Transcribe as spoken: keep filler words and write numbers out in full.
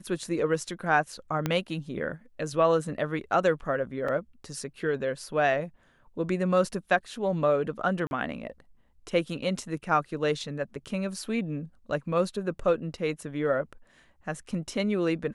which the aristocrats are making here, as well as in every other part of Europe, to secure their sway, will be the most effectual mode of undermining it, taking into the calculation that the King of Sweden, like most of the potentates of Europe, has continually been